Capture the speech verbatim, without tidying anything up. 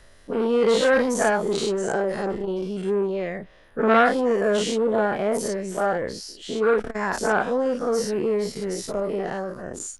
When he had assured himself that she was unaccompanied, he drew near. Remarking that though she would not answer his letters, she would perhaps not wholly close her ears to his spoken eloquence,